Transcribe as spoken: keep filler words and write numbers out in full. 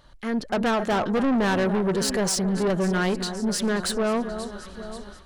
And about that little matter we were discussing the other night, Miss Maxwell?